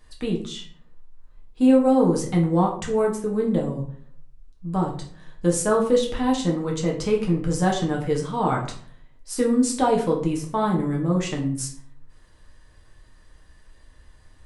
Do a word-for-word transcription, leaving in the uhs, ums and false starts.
Speech. He arose and walked towards the window, but the selfish passion which had taken possession of his heart soon stifled these finer emotions.